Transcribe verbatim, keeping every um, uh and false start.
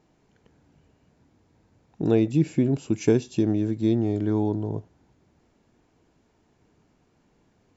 найди фильм с участием евгения леонова